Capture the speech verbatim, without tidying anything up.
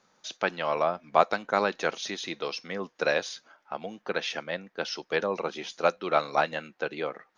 Espanyola va tancar l'exercici dos mil tres amb un creixement que supera el registrat durant l'any anterior.